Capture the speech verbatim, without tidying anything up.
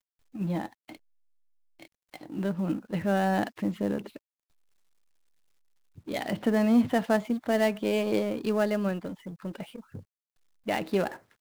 Ya, dos, uno. Deja pensar otra. Ya, esta también está fácil para que igualemos entonces el puntaje. Ya, aquí va.